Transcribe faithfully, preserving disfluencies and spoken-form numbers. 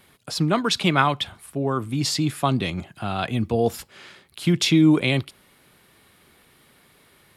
Some numbers came out for V C funding uh, in both Q two and